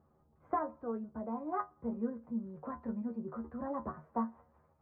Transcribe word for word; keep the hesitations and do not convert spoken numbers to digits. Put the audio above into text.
Salto in padella per gli ultimi quattro minuti di cottura la pasta.